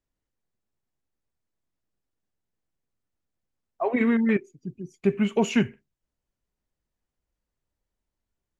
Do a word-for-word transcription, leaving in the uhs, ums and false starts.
Ah oui, oui, oui, c'était c'était plus au sud.